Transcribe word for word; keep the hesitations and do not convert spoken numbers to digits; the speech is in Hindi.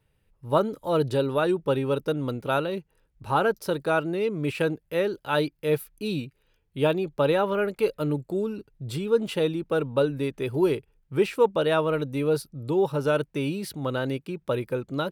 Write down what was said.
वन और जलवायु परिवर्तन मंत्रालय, भारत सरकार ने मिशन एलआईएफ़ई यानी पर्यावरण के अनुकूल जीवन शैली पर बल देते हुए विश्व पर्यावरण दिवस दो हजार तेईस मनाने की परिकल्पना